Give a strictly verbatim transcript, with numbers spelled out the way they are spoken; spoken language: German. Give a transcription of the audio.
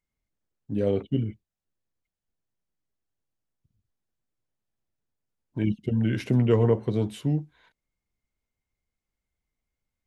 Ja, natürlich. Nee, ich stimme, dir- ich stimme dir hundert Prozent zu.